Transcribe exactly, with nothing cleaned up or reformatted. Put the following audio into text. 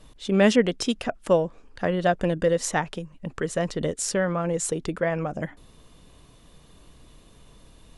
She measured a teacupful, tied it up in a bit of sacking, and presented it ceremoniously to grandmother.